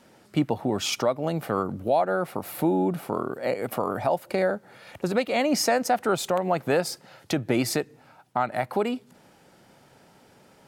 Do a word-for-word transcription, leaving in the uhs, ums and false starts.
people who are struggling for water, for food, for, for health care? Does it make any sense after a storm like this to base it on equity?